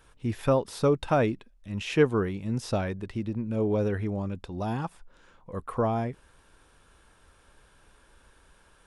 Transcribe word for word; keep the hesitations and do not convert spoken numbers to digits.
He felt so tight and shivery inside that he didn't know whether he wanted to laugh or cry